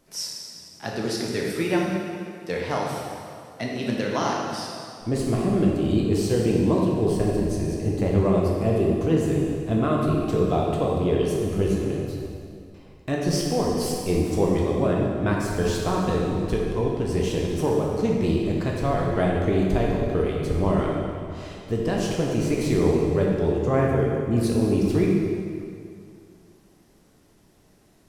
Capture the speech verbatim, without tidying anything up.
at the risk of their freedom, their health, and even their lives. Miss Mohammadi is serving multiple sentences in Tehran's Evin prison, amounting to about twelve years imprisonment. And to sports, in Formula One, Max Verstappen took pole position for what could be a Qatar Grand Prix title parade tomorrow. The Dutch twenty-six-year-old Red Bull driver needs only three